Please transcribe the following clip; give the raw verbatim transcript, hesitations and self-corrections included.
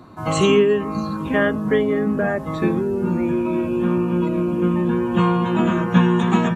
Tears can't bring him back to me.